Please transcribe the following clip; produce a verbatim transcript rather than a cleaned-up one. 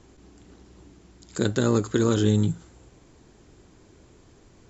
каталог приложений